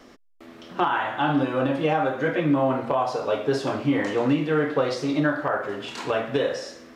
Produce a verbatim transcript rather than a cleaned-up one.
Hi, I'm Lou, and if you have a dripping Moen faucet like this one here, you'll need to replace the inner cartridge like this.